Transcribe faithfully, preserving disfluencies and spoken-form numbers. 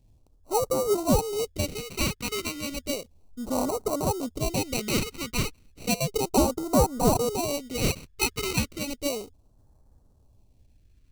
હું તો યુવાન મિત્રની ખાતર રહ્યો હતો. ઘણો સમય મિત્રને બીમાર થતા સમગ્ર પાર્ટીમાં મારીને એક ગ્લાસ પકડી રાખ્યો હતો.